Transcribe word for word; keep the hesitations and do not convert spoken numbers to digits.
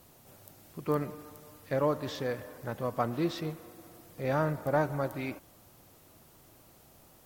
που τον ερώτησε να του απαντήσει εάν πράγματι